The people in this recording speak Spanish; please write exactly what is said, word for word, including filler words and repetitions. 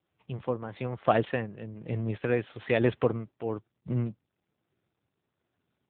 información falsa en, en, en mis redes sociales por, por